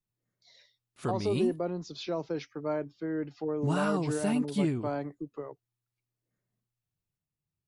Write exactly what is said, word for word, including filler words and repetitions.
For also, me? the abundance of shellfish provide food for wow, larger thank animals you. like buying upo.